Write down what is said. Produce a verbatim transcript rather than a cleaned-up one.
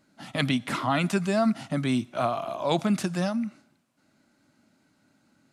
and be kind to them and be uh, open to them?